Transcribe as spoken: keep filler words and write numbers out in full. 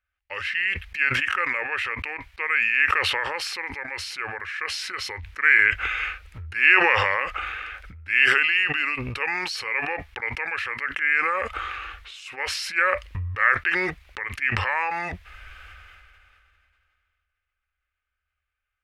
अशीत्यधिकनवशतोत्तर एकसहस्रतमस्य वर्षस्य सत्रे देवः देहलीविरुद्धं सर्वप्रथमशतकेन स्वस्य बैटिंग प्रतिभां